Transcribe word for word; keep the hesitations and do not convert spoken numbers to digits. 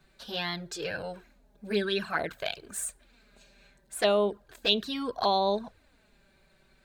can do really hard things. So thank you all